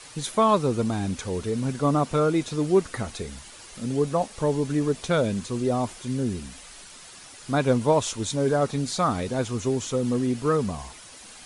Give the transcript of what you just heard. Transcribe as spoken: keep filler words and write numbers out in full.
His father, the man told him, had gone up early to the wood-cutting, and would not probably return till the afternoon. Madame Voss was no doubt inside, as was also Marie Bromar.